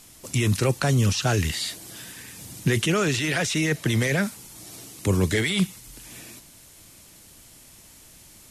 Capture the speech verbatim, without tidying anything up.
y entró Cañozales. Le quiero decir así de primera, por lo que vi,